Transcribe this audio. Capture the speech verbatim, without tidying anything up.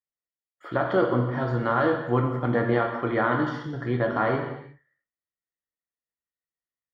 Flotte und Personal wurden von der neapolitanischen Reederei